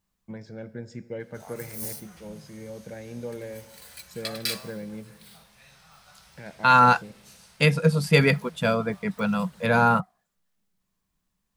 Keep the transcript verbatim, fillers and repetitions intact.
mencioné al principio, hay factores genéticos y de otra índole se deben de prevenir. Ah, eso, eso sí había escuchado de que, bueno, era